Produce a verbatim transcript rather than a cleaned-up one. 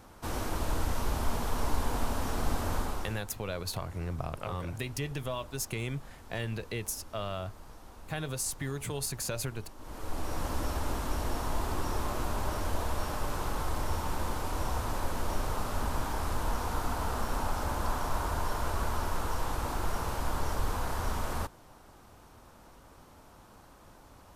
And that's what I was talking about. Okay. Um, they did develop this game, and it's uh, kind of a spiritual successor to... T-